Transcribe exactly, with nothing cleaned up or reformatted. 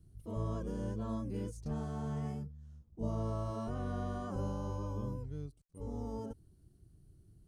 for the longest time. Whoa, longest for